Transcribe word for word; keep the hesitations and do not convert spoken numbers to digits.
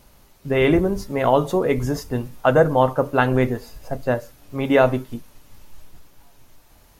The elements may also exist in other markup languages such as MediaWiki.